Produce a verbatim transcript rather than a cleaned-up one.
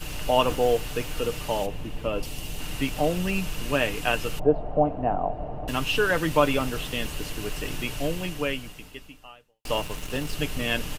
audible they could have called, because the only way, as of this point now, and I'm sure everybody understands this to a T, the only way you can get the eyeballs off of Vince McMahon